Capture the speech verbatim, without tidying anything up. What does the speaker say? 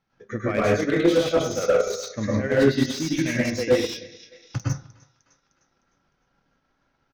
It provides regular shuttle service from Heritage Sea Train Station.